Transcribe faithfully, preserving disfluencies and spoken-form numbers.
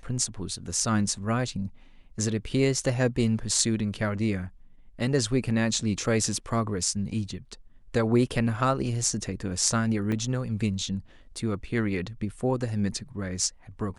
principles of the science of writing, as it appears to have been pursued in Chaldea, and as we can actually trace its progress in Egypt, that we can hardly hesitate to assign the original invention to a period before the Hamitic race had broken